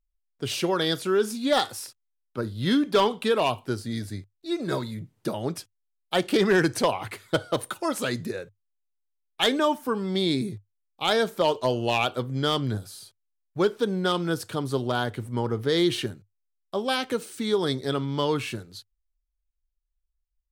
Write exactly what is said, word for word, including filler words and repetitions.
The short answer is yes. But you don't get off this easy. You know you don't. I came here to talk. Of course I did. I know for me, I have felt a lot of numbness. With the numbness comes a lack of motivation, a lack of feeling and emotions.